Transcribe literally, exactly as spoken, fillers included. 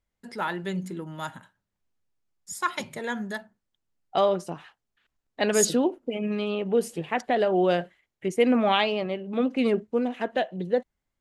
تطلع البنت لأمها. صح الكلام ده؟ اه صح. انا س- بشوف ان بصي، حتى لو في سن معين ممكن يكون، حتى بالذات